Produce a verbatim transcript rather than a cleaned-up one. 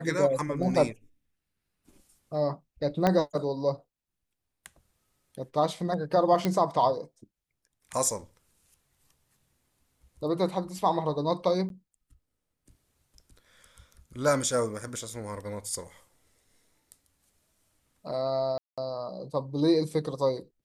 كده كانت محمد نكد. منير. اه كانت نكد والله. كانت عايش في النكد كده اربعة وعشرين ساعة بتعيط. حصل. طب انت بتحب تسمع مهرجانات طيب؟ لا مش قوي، ما بحبش اسمع مهرجانات الصراحه. آه. طب ليه؟ إيه الفكرة طيب؟